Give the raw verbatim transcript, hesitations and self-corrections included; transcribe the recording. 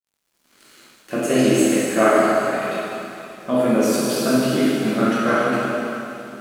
Tatsächlich ist Text Charakter korrekt, auch wenn das Substantiv Umgangssprachlich